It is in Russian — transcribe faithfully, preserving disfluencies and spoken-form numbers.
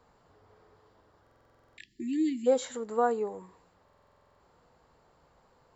или вечер вдвоем